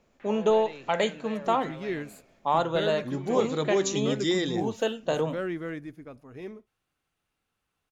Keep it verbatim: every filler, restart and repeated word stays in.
உண்டோ அடைக்கும் தாழ் ஆர்வல கண்ணீர் ஊசல் தரும்.